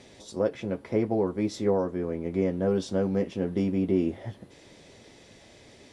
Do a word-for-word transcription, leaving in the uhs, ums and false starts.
Selection of cable or V C R viewing. Again, notice no mention of D V D.